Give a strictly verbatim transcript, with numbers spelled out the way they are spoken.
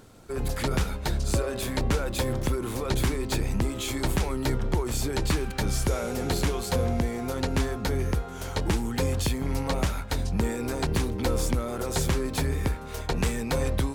За тебя теперь в ответе ничего не бойся, детка. Станем звездами на небе, улетим, а не найдут нас на рассвете, не найдут.